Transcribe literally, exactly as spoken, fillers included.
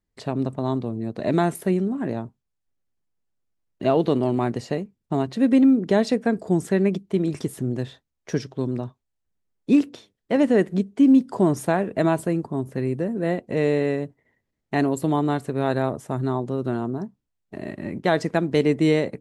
Çam'da falan da oynuyordu. Emel Sayın var ya. Ya o da normalde şey sanatçı ve benim gerçekten konserine gittiğim ilk isimdir çocukluğumda. İlk evet evet gittiğim ilk konser Emel Sayın konseriydi ve eee, yani o zamanlar tabii hala sahne aldığı dönemler. Eee, gerçekten belediye